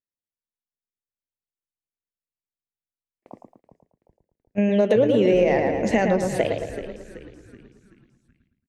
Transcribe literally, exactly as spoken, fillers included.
No tengo ni idea, o sea, no sé.